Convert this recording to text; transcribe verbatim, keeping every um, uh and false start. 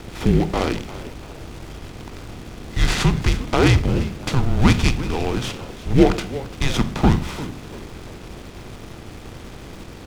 for A. You should be able to recognise what is a proof.